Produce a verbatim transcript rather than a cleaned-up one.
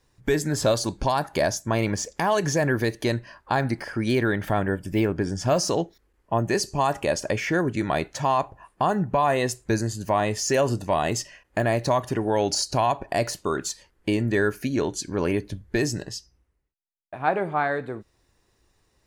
Business Hustle podcast. My name is Alexander Vitkin. I'm the creator and founder of the Daily Business Hustle. On this podcast, I share with you my top unbiased business advice, sales advice, and I talk to the world's top experts in their fields related to business. How to hire the